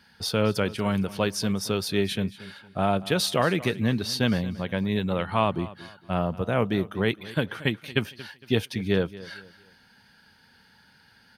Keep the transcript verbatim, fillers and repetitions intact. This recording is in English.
episodes. I joined the Flight Sim Association. Uh, just started getting into simming, like I need another hobby. Uh, but that would be a great, a great gift, gift to give.